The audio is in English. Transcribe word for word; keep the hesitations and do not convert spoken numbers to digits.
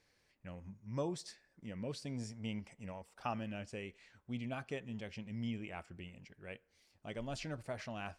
You know, most, you know, most things being, you know, common, I'd say we do not get an injection immediately after being injured, right? Like unless you're in a professional